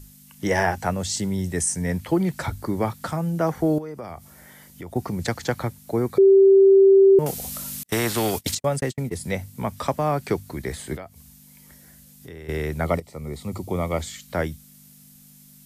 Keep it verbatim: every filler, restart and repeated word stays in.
いやー楽しみですね。とにかくワカンダフォーエバー予告むちゃくちゃかっこよかったの映像一番最初にですね、まあ、カバー曲ですが、えー、流れてたのでその曲を流したい